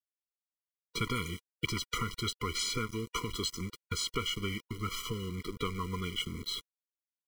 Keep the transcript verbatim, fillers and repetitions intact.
Today, it is practiced by several Protestant, especially Reformed denominations.